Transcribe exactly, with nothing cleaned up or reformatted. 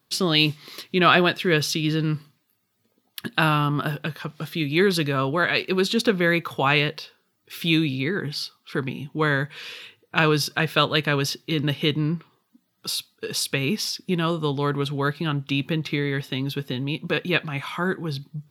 personally, you know, I went through a season um, a, a, a few years ago where I, it was just a very quiet few years for me, where I was, I felt like I was in the hidden sp- space. You know, the Lord was working on deep interior things within me, but yet my heart was